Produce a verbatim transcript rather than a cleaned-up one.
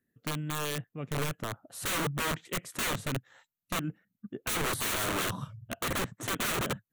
en, eh, vad kan det heta? Soulbox X tusen till överserver. till